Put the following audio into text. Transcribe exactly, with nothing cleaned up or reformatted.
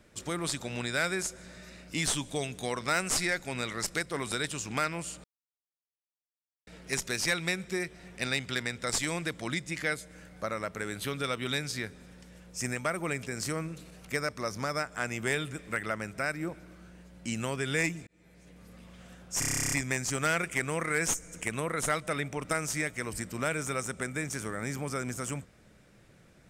Los pueblos y comunidades y su concordancia con el respeto a los derechos humanos, especialmente en la implementación de políticas para la prevención de la violencia. Sin embargo, la intención queda plasmada a nivel reglamentario y no de ley, sin mencionar que no, res, que no resalta la importancia que los titulares de las dependencias y organismos de administración